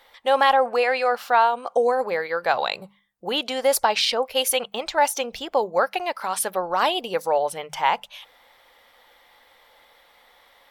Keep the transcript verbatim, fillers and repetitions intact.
No matter where you're from or where you're going, we do this by showcasing interesting people working across a variety of roles in tech